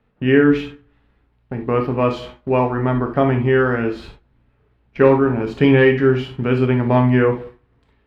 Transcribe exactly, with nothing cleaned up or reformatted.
years. I think both of us well remember coming here as children, as teenagers, visiting among you.